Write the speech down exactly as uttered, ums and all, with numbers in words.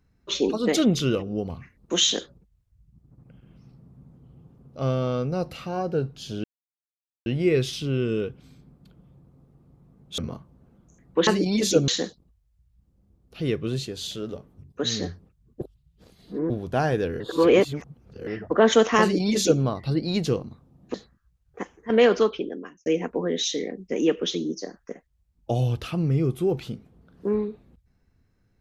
品。他是政治人物吗？不是。呃，那他的职职业是什么？不是，他是医生，是，他也不是写诗的，不是。嗯，古代的人，我也，我刚说他，他是医生嘛，他是医者嘛。他他没有作品的嘛，所以他不会是诗人，对，也不是医者，对。哦，他没有作品。嗯。